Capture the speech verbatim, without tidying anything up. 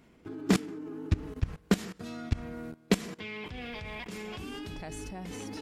Test, test.